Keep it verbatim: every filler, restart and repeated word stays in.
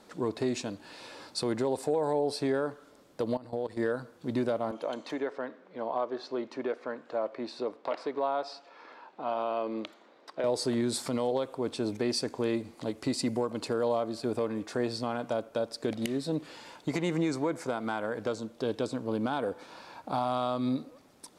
rotation. So we drill the four holes here, the one hole here. We do that on, on two different, you know, obviously two different uh, pieces of plexiglass. Um, I also use phenolic, which is basically like P C board material, obviously without any traces on it. That that's good to use, and you can even use wood for that matter. It doesn't it doesn't really matter. Um,